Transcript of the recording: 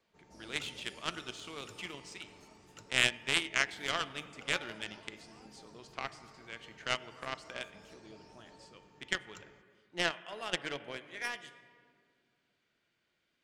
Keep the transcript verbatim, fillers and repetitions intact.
relationship under the soil that you don't see. And they actually are linked together in many cases. And so those toxins can actually travel across that and kill the other plants. So be careful with that. Now, a lot of good old boys, you gotta just